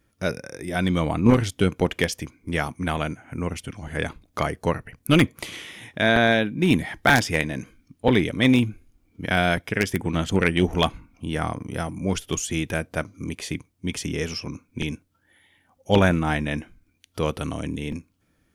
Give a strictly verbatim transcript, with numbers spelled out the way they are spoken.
ja nimenomaan nuorisotyön podcasti, ja minä olen nuorisotyön ohjaaja Kai Korpi. No niin, äh, niin, pääsiäinen oli ja meni, äh, kristikunnan suuri juhla, ja, ja muistutus siitä, että miksi, miksi Jeesus on niin olennainen tuota noin, niin,